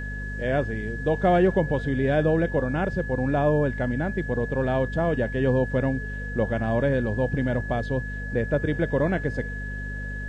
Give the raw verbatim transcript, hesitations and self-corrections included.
Es así, dos caballos con posibilidad de doble coronarse, por un lado el Caminante y por otro lado Chao, ya que ellos dos fueron los ganadores de los dos primeros pasos de esta triple corona que se